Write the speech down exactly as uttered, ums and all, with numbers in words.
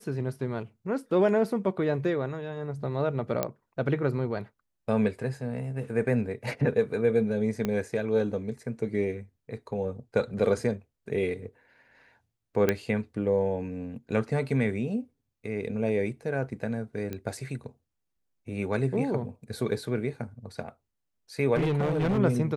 si no estoy mal. No es, bueno, es un poco ya antigua, ¿no? Ya, ya no está moderna, pero la película es muy buena. dos mil trece, eh, de- depende. Dep- Depende a mí si me decía algo del dos mil, siento que es como de, de recién. Eh, por ejemplo, mm, la última que me vi, eh, no la había visto, era Titanes del Pacífico. Y igual es vieja, Uh, po, Es su- es súper vieja. O sea, sí, igual es oye, como no, del yo no la siento